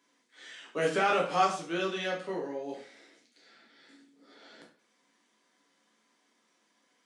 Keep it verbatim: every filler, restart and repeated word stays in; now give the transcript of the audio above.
without a possibility of parole.